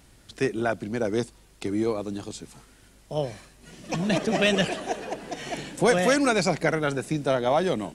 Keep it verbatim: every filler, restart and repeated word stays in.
¿Usted la primera vez que vio a doña Josefa? Oh, una estupenda... ¿Fue, pues... ¿Fue en una de esas carreras de cintas a caballo o no?